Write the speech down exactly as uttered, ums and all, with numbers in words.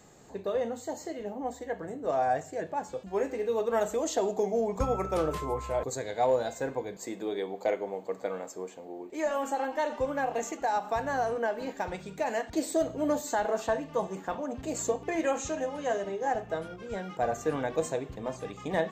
que todavía no sé hacer y las vamos a ir aprendiendo a decir al paso. Suponete que tengo que cortar una cebolla, busco en Google cómo cortar una cebolla. Cosa que acabo de hacer porque sí, tuve que buscar cómo cortar una cebolla en Google. Y vamos a arrancar con una receta afanada de una vieja mexicana, que son unos arrolladitos de jamón y queso. Pero yo le voy a agregar también, para hacer una cosa, viste, más original,